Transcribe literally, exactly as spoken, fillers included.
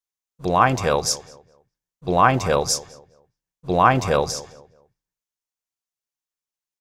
Blind Hills, Blind Hills, Blind Hills.